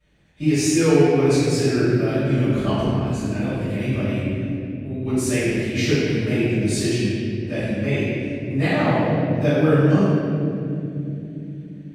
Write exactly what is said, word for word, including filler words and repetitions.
He is still what is considered uh, immunocompromised, and I don't think anybody w- would say that he shouldn't have made the decision that he made. Now that we're a month